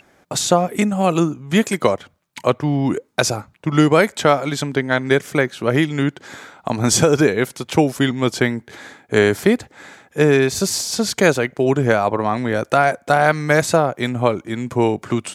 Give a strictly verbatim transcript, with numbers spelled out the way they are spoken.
Og så er indholdet virkelig godt. Og du, altså, du løber ikke tør, ligesom dengang Netflix var helt nyt, og man sad der efter to film og tænkte, øh, fedt, øh, så, så skal jeg så ikke bruge det her abonnement mere. Der, der er masser af indhold inde på Pluto